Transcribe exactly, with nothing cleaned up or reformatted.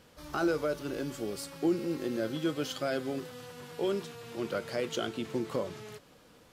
Alle weiteren Infos unten in der Videobeschreibung und unter kitejunkie punkt com.